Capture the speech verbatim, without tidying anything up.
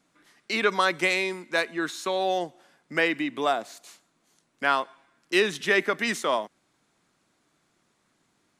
Eat of my game that your soul may be blessed. Now, is Jacob Esau?